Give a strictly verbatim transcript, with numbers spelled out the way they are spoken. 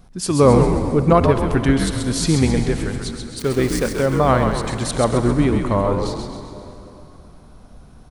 This alone would not have produced the seeming indifference, so they set their minds to discover the real cause.